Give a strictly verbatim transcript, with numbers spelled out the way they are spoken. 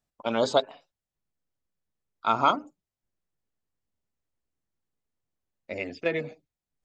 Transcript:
Bueno, esa, ajá, ¿en serio?